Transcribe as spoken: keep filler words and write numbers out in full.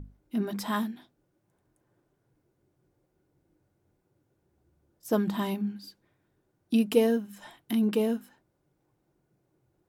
in the ten. Sometimes you give and give,